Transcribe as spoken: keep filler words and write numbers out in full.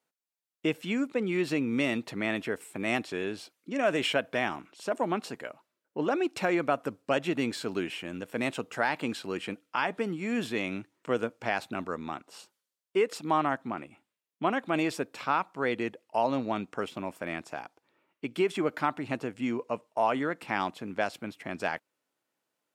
If you've been using Mint to manage your finances, you know they shut down several months ago. Well, let me tell you about the budgeting solution, the financial tracking solution I've been using for the past number of months. It's Monarch Money. Monarch Money is the top-rated all-in-one personal finance app. It gives you a comprehensive view of all your accounts, investments, transactions.